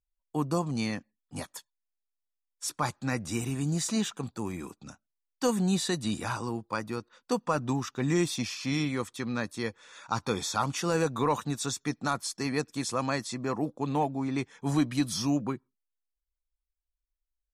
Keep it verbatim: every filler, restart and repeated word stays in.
Удобнее нет. Спать на дереве не слишком-то уютно. То вниз одеяло упадет, то подушка, лезь, ищи ее в темноте, а то и сам человек грохнется с пятнадцатой ветки и сломает себе руку, ногу или выбьет зубы.